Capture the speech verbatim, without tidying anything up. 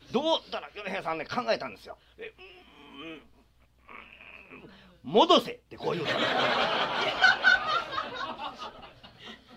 どうったら米平さんね考えたんですよ。えうんうん戻せってこう言うた